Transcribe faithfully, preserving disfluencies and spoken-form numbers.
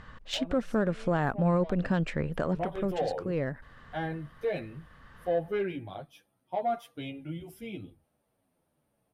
She preferred a flat, more open country that left approaches clear. And then, for very much, how much pain do you feel?